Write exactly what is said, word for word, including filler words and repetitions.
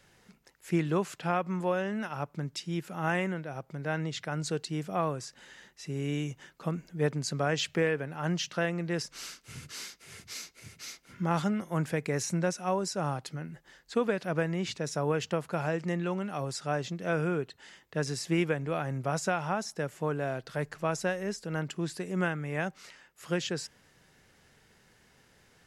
viel Luft haben wollen, atmen tief ein und atmen dann nicht ganz so tief aus. Sie werden zum Beispiel, wenn anstrengend ist, machen und vergessen das Ausatmen. So wird aber nicht der Sauerstoffgehalt in den Lungen ausreichend erhöht. Das ist wie wenn du einen Wasser hast, der voller Dreckwasser ist und dann tust du immer mehr frisches